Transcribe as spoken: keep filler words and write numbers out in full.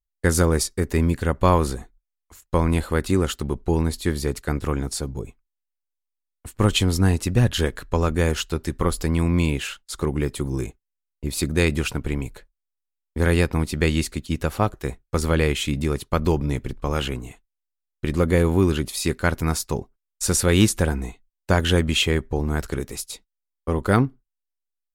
Казалось, этой микропаузы вполне хватило, чтобы полностью взять контроль над собой. Впрочем, зная тебя, Джек, полагаю, что ты просто не умеешь скруглять углы и всегда идешь напрямик. Вероятно, у тебя есть какие-то факты, позволяющие делать подобные предположения. Предлагаю выложить все карты на стол. Со своей стороны также обещаю полную открытость. По рукам?